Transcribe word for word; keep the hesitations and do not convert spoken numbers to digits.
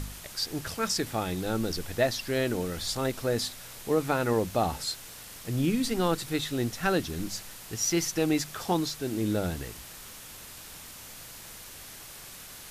and classifying them as a pedestrian or a cyclist or a van or a bus. And using artificial intelligence, the system is constantly learning.